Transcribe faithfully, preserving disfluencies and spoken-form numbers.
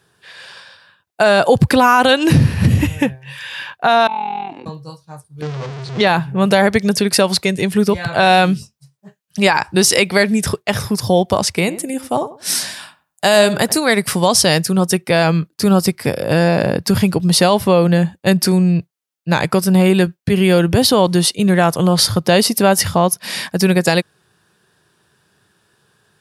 uh, opklaren. uh, want dat gaat gebeuren. Ja, want daar heb ik natuurlijk zelf als kind invloed op. Ja, um, ja dus ik werd niet go- echt goed geholpen als kind in ieder geval. Um, en toen werd ik volwassen en toen had ik, um, toen had ik, uh, toen ging ik op mezelf wonen en toen, nou, ik had een hele periode best wel dus inderdaad een lastige thuissituatie gehad. En toen ik uiteindelijk